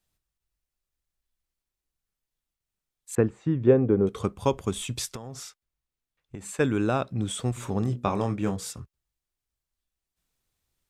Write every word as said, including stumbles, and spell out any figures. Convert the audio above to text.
Celles-ci viennent de notre propre substance et celles-là nous sont fournies par l'ambiance.